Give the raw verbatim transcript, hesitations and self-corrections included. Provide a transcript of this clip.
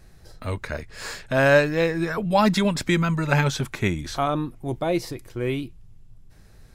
Okay. Uh, why do you want to be a member of the House of Keys? Um, well, basically,